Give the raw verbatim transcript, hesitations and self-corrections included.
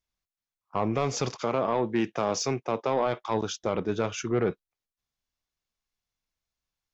Андан сырткары ал бейтаасын татаал айкалыштарды жакшы көрөт.